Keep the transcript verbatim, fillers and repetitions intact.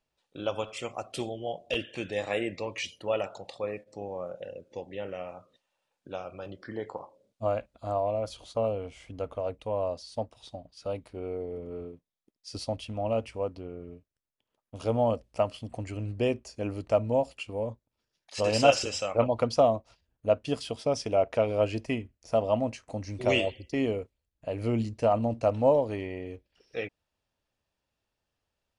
La voiture, à tout moment, elle peut dérailler, donc je dois la contrôler pour, euh, pour bien la, la manipuler, quoi. Ouais, alors là, sur ça, euh, je suis d'accord avec toi à cent pour cent. C'est vrai que euh, ce sentiment-là, tu vois, de vraiment, t'as l'impression de conduire une bête, elle veut ta mort, tu vois. Genre, C'est il y en a, ça, c'est c'est ça. vraiment comme ça, hein. La pire sur ça, c'est la Carrera G T. Ça, vraiment, tu conduis une Carrera Oui, G T, euh, elle veut littéralement ta mort et